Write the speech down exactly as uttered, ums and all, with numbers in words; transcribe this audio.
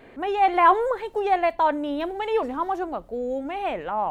ไม่เย็นแล้วให้กูเย็นเลยตอนนี้มึงไม่ได้อยู่ในห้องประชุมกับกูไม่เห็นหรอก